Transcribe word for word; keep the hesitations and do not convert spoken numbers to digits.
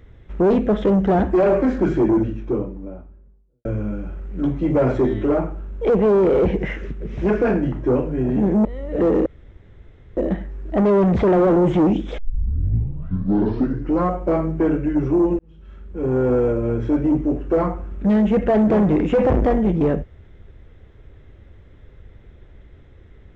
Oui, pour Sainte-Claire. Et alors, qu'est-ce que c'est le dictum, là euh, donc, il va à Sainte-Claire. Eh bien... Il n'y a pas de dictum, mais... Euh, euh, on se la voit au juge. Sainte-Claire, femme perdue jaune, euh, se dit pourtant... Non, j'ai pas entendu, j'ai pas entendu dire.